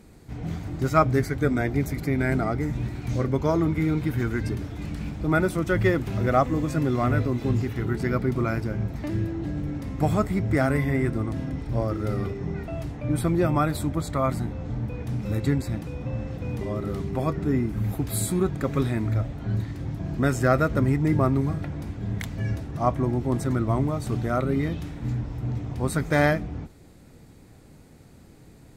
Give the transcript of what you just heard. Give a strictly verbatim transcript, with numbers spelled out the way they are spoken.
जैसा आप देख सकते हैं नाइनटीन सिक्सटी नाइन आ गए और बकौल उनकी उनकी फेवरेट जगह। तो मैंने सोचा कि अगर आप लोगों से मिलवाना है तो उनको उनकी फेवरेट जगह पर ही बुलाया जाए। बहुत ही प्यारे हैं ये दोनों और यूँ समझे हमारे सुपरस्टार्स हैं, लेजेंड्स हैं और बहुत ही खूबसूरत कपल है इनका। मैं ज़्यादा तमहीद नहीं बांधूंगा, आप लोगों को उनसे मिलवाऊंगा, सो तैयार रहिए। हो सकता है